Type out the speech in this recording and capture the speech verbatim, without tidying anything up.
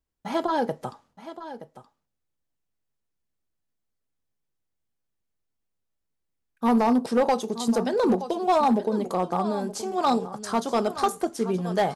해봐야겠다. 해봐야겠다. 아, 나는 그래가지고 아, 진짜 나는 맨날 먹던 그래가지고 거 하나 진짜 맨날 먹으니까 먹던 거 하나 나는 먹으니까 친구랑 나는 자주 가는 친구랑 파스타 집이 자주 가는 있는데